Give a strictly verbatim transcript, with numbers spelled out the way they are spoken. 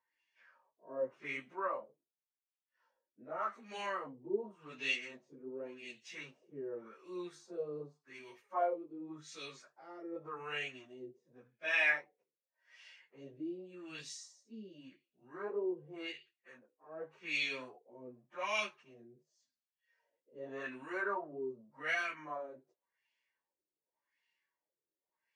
R K Bro. Nakamura and Boogs would then enter the ring and take care of the Usos. They would fight with the Usos out of the ring and into the back. And then you would see Riddle hit an R K O on Dawkins. And then Riddle would grab Montez.